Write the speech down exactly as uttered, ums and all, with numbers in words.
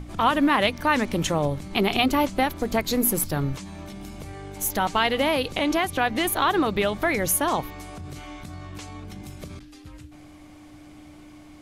automatic climate control, and an anti-theft protection system. Stop by today and test drive this automobile for yourself.